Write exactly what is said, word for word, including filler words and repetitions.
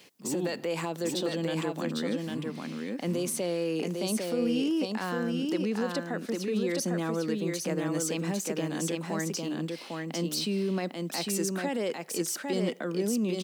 so Ooh. that they have their so children they under have one their roof. Children under one roof. And they say, and they thankfully, say, thankfully, um, that we've lived apart for um, three years and now we're living together in the same house again under quarantine. Under quarantine. And to my and ex's credit, ex's it's credit, been a really